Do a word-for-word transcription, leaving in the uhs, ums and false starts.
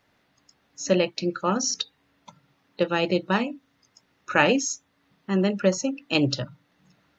selecting cost divided by price and then pressing enter.